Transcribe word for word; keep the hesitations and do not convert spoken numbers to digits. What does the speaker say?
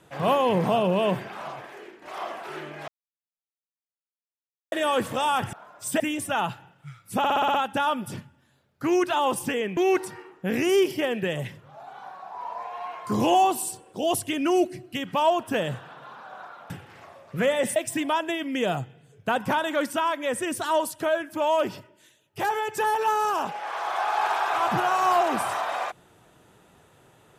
Oh, oh, oh. Wenn ihr euch fragt, dieser verdammt gut aussehende, gut riechende, groß, groß genug gebaute, wer ist sexy Mann neben mir? Dann kann ich euch sagen, es ist aus Köln für euch. Kevin Teller! Applaus!